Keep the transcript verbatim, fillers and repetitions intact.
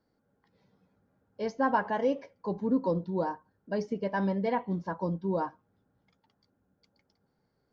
Ez da bakarrik kopuru kontua, baizik eta menderakuntza kontua.